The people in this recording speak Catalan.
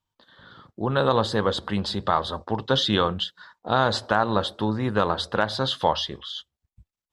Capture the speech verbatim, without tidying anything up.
Una de les seves principals aportacions ha estat l'estudi de les traces fòssils.